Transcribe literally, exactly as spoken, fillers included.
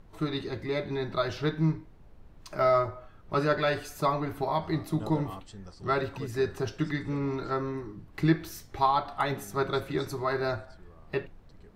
für dich erklärt in den drei Schritten. Äh, was ich ja gleich sagen will vorab, in Zukunft werde ich diese zerstückelten ähm, Clips, Part eins, zwei, drei, vier und so weiter